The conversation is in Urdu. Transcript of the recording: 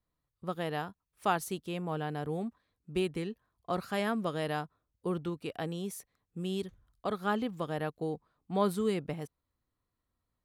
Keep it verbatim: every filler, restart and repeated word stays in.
وغیرہ فارسی کے مولانا روم، بیدل اور خیام وغیرہ اردو کے انیس، میر اور غالب وغیرہ کو موضوع بحث